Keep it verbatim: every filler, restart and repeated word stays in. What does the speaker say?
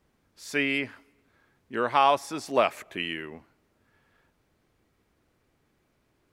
See, your house is left to you.